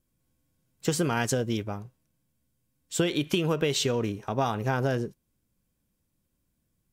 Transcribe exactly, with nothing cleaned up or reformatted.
就是买在这个地方，所以一定会被修理，好不好？你看这